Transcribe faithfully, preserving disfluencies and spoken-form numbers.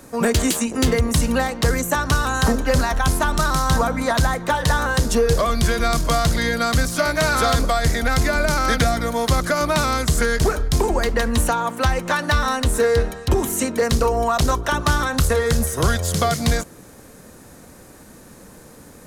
Make you sit and them sing like there is a man. Cook them like a salmon, warrior like a laundry. Hundred and park lane and me stronger. Shine by in a gallon. The dog them overcome and sick. Boy them soft like a Nancy. Pussy them don't have no common sense. Rich badness.